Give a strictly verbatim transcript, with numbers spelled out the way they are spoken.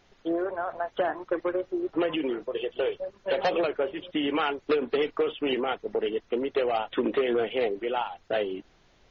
หิวเนาะอาจารย์ก็บ่ได้ดีมาอยู่นี่บ่ได้เฮ็ดเลยแต่พักหลังก็สิบสี่มาเริ่มไปเฮ็ดกรอสรีมาก็บ่ได้เฮ็ดก็มีแต่ว่าทุ่มเทเงินแห้งเวลาใส่